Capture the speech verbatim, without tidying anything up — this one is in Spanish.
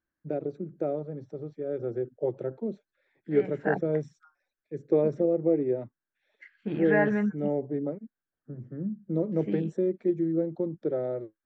dar resultados en esta sociedad es hacer otra cosa. Y otra cosa Exacto. es, es toda esa barbaridad. Sí, Pues realmente, no, me ima- ujú, no, no sí. pensé que yo iba a encontrar